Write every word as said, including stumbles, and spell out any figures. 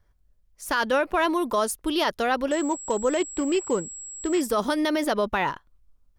ছাদৰ পৰা মোৰ গছপুলি আঁতৰাবলৈ মোক ক'বলৈ তুমি কোন? তুমি জহন্নামে যাব পাৰা।